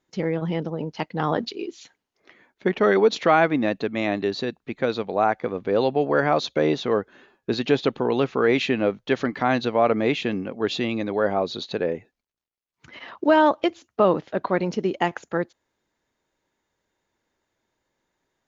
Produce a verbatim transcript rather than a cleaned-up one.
material handling technologies. Victoria, what's driving that demand? Is it because of a lack of available warehouse space, or is it just a proliferation of different kinds of automation that we're seeing in the warehouses today? Well, it's both, according to the experts.